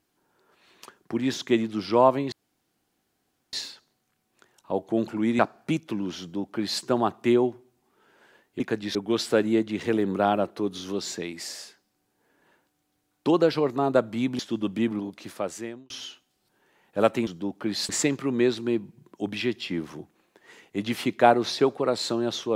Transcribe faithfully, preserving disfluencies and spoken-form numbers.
Por isso, queridos jovens, ao concluir capítulos do Cristão Ateu, eu gostaria de relembrar a todos vocês. Toda a jornada bíblica, estudo bíblico que fazemos, ela tem do cristão sempre o mesmo objetivo: edificar o seu coração e a sua